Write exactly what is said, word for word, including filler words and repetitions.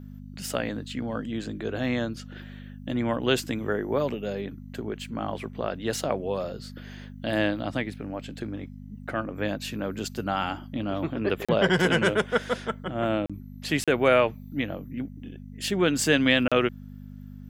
saying that you weren't using good hands and you weren't listening very well today, to which Miles replied, yes, I was. And I think he's been watching too many current events, you know, just deny, you know, and deflect. and, uh, um, she said, well, you know, you, she wouldn't send me a note